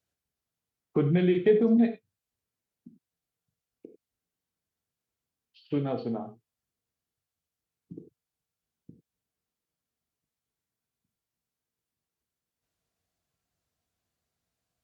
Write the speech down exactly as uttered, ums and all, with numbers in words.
खुद ने लिखे तुमने? सुना सुना